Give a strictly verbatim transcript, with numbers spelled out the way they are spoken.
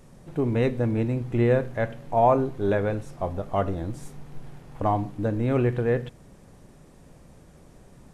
To make the meaning clear at all levels of the audience, from the neo-literate